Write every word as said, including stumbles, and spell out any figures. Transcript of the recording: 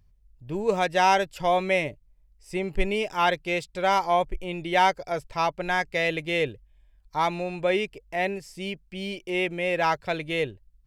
दू हजार छओमे, सिम्फनी आर्केस्ट्रा ऑफ इण्डियाक स्थापना कयल गेल आ मुम्बइक एन सी पी ए मे राखल गेल।